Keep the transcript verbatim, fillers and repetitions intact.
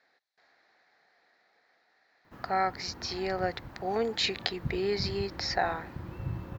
как сделать пончики без яйца